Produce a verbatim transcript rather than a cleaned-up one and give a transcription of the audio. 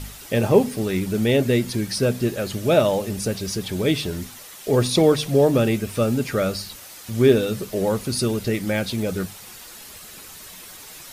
and hopefully the mandate to accept it as well in such a situation, or source more money to fund the trust with or facilitate matching other